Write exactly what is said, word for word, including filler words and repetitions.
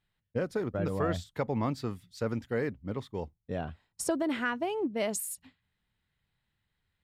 Yeah, I'd say within right the away. first couple months of seventh grade, middle school. Yeah. So then having this